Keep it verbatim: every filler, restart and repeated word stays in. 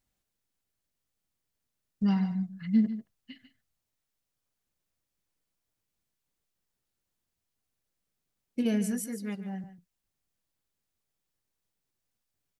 Claro. Sí, eso sí es verdad.